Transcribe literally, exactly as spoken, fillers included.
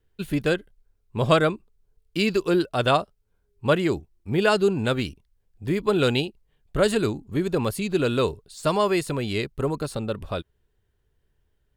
ఉల్ ఫితర్, మొహర్రం, ఈద్ ఉల్ అదా మరియు మిలాదున్ నబీ ద్వీపంలోని ప్రజలు వివిధ మసీదులలో సమావేశమయ్యే ప్రముఖ సందర్భాలు.